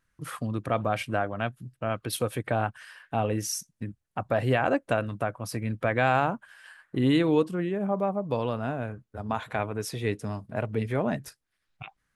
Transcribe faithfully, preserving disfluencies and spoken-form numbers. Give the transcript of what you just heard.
do fundo para baixo d'água, né? Para a pessoa ficar ali s- aperreada, que tá, não tá conseguindo pegar ar, e o outro ia e roubava a bola, né? Marcava desse jeito, era bem violento.